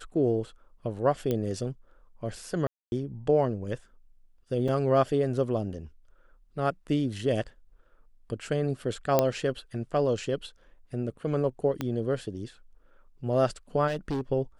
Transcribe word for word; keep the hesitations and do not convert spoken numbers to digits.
schools of ruffianism are similarly born with the young ruffians of London, not thieves yet, but training for scholarships and fellowships in the criminal court universities, molest quiet people